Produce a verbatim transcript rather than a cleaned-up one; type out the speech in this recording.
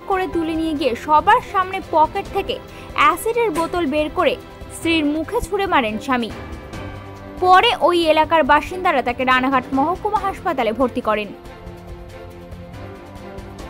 করে তুলে নিয়ে গিয়ে সবার সামনে পকেট থেকে অ্যাসিডের বোতল বের করে স্ত্রীর মুখে ছুঁড়ে মারেন স্বামী। পরে ওই এলাকার বাসিন্দারা তাকে রানাঘাট মহকুমা হাসপাতালে ভর্তি করেন।